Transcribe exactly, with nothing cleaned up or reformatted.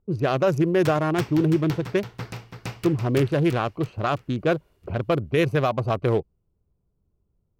زیادہ ذمہ دارانہ کیوں نہیں بن سکتے؟ تم ہمیشہ ہی رات کو شراب پی کر گھر پر دیر سے واپس آتے ہو۔